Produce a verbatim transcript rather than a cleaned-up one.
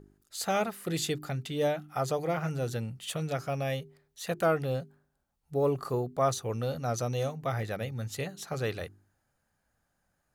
Serve-receive खान्थिया आजावग्रा हान्जाजों थिसनजाखानाय सेटारनो बलखौ पास हरनो नाजानायाव बाहायजानाय मोनसे साजायलाय।